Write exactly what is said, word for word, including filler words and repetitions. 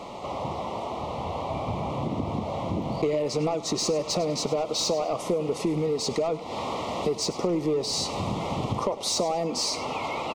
Yeah, there's a notice there telling us about the site I filmed a few minutes ago. It's a previous crop science